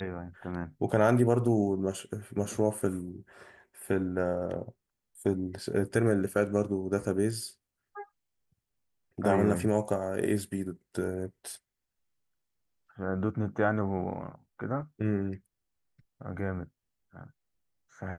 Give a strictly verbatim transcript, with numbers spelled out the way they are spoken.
ايوه أيوة، تمام. وكان عندي برضو مش... مشروع في ال... في ال... في الترم اللي فات برضو داتابيز. ده عملنا ايوه فيه ايوه. موقع اي اس بي دوت نت. دوت نت يعني وكده. امم. آه، جامد. آه،